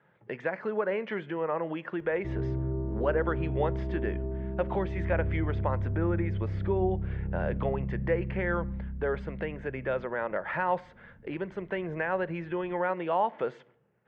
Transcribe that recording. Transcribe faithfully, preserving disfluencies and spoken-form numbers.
Exactly what Andrew's doing on a weekly basis. Whatever he wants to do. Of course, he's got a few responsibilities with school, uh, going to daycare. There are some things that he does around our house, even some things now that he's doing around the office